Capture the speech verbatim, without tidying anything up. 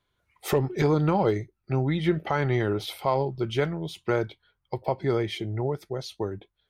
From Illinois, Norwegian pioneers followed the general spread of population northwestward.